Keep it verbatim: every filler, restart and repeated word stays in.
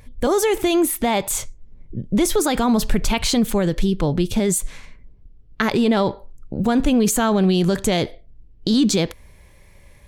Those are things that this was like almost protection for the people, because, uh, you know, one thing we saw when we looked at Egypt,